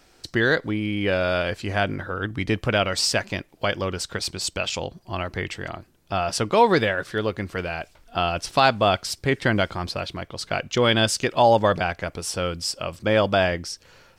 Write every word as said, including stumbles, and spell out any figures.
spirit, we, uh, if you hadn't heard, we did put out our second White Lotus Christmas special on our Patreon. Uh, so go over there if you're looking for that. Uh, it's five bucks, patreon.com slash Michael Scott. Join us, get all of our back episodes of Mailbags,